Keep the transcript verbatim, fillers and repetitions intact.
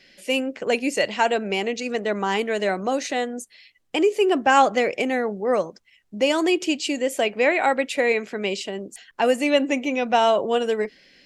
think, like you said, how to manage even their mind or their emotions, anything about their inner world. They only teach you this like very arbitrary information. I was even thinking about one of the